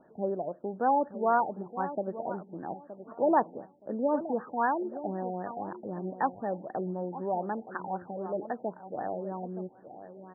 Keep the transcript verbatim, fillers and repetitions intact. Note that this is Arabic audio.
هي العقوبات ومحاسبة الجناح. ولكن اليوم في حال يعني أخذ الموضوع منحى آخر للأسف يعني